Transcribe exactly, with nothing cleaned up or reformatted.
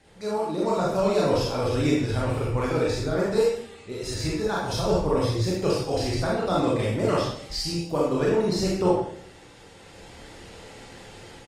Le hemos lanzado hoy a los, a los oyentes, a nuestros ponedores, si realmente eh, se sienten acosados por los insectos o si están notando que hay menos. Si cuando ven un insecto